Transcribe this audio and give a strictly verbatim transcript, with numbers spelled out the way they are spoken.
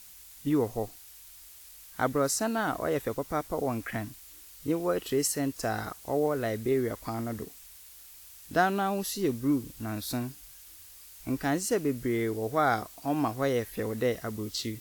bi wɔ hɔ. Abrɔsan a ɔyɛ fɛ papaapa wɔ nkran Yewa Trade Center a ɔwɔ Liberia kwan no do. Dan no ahosuo yɛ blue na nson. Nkansi bebree wɔ hɔ a ɔma hɔ yɛ fɛ dɛ aburokyiri.